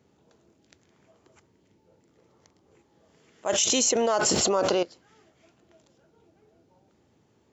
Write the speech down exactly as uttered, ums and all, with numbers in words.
почти семнадцать смотреть